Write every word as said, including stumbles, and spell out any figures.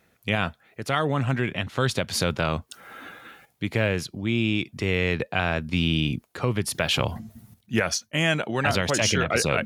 Yeah. It's our one hundred first episode, though, because we did uh, the COVID special. Yes. And we're not quite sure. I, I,